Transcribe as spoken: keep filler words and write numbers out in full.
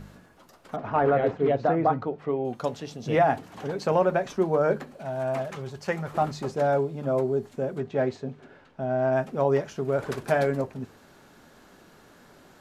at high level yeah, through the season. That backup through consistency. Yeah, but it's a lot of extra work. Uh, there was a team of fanciers there, you know, with uh, with Jason. Uh, all the extra work of the pairing up and the